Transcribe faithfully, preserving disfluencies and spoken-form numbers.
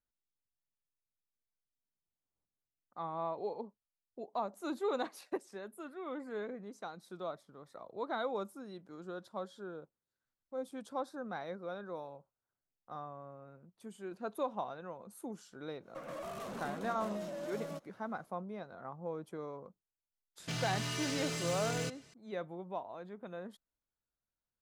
啊，我我哦，自助那确实，自助是你想吃多少吃多少。我感觉我自己，比如说超市，会去超市买一盒那种，嗯，就是他做好的那种速食类的，感觉那样有点比还蛮方便的。然后就吃，感觉吃一盒也不饱，就可能